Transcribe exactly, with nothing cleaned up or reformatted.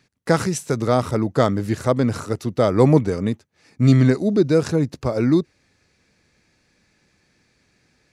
כך הסתדרה החלוקה, מביכה בנחרצותה, לא מודרנית, נמלאו בדרך כלל התפעלות